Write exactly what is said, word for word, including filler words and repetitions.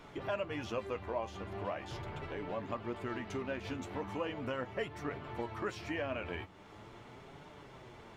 Enemies of the cross of Christ. Today, one hundred thirty-two nations proclaim their hatred for Christianity.